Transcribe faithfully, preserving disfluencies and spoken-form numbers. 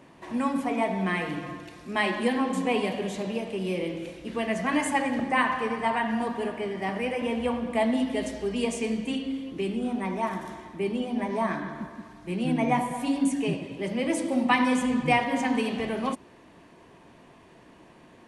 No han fallat mai, mai. Jo no els veia, però sabia que hi eren. I quan es van assabentar que de davant no, però que de darrere hi havia un camí que els podia sentir, venien allà, venien allà, venien allà fins que les meves companyes internes em deien, però no